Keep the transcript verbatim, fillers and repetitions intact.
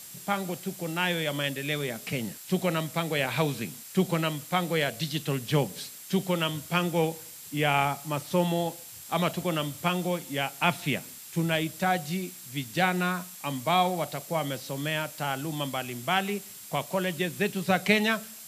Mpango tuko nayo ya maendeleo ya Kenya. Tuko na mpango ya housing, tuko na mpango ya digital jobs, tuko na mpango ya masomo, ama tuko na mpango ya afya. Tunahitaji vijana ambao watakuwa wamesomea taaluma mbalimbali kwa colleges zetu za Kenya